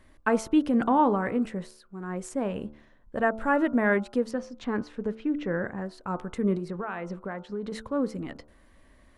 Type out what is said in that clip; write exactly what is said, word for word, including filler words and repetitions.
I speak in all our interests when I say that a private marriage gives us a chance for the future, as opportunities arise, of gradually disclosing it.